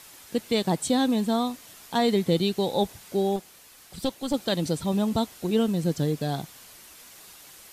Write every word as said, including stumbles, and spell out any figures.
그때 같이 하면서 아이들 데리고 업고 구석구석 다니면서 서명 받고 이러면서 저희가